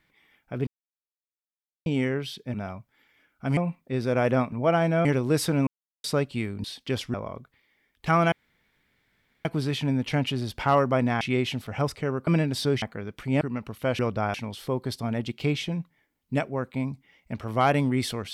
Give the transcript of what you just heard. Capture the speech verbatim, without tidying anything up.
I've been years and now I'm here is that I don't. And what I know, I'm here to listen and just like you, just dialogue. Talent acquisition in the trenches is powered by Association for Healthcare Recruitment Association, the preeminent professional professionals focused on education, networking, and providing resources